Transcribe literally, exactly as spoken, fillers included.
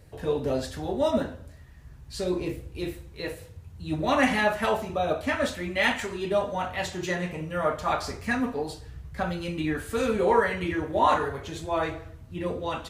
pill does to a woman. So if, if, if you want to have healthy biochemistry, naturally you don't want estrogenic and neurotoxic chemicals coming into your food or into your water, which is why you don't want